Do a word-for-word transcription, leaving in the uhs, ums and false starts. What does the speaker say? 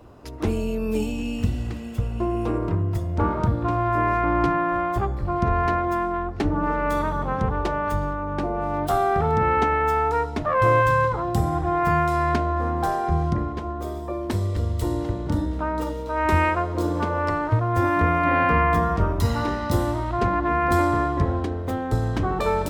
Be me.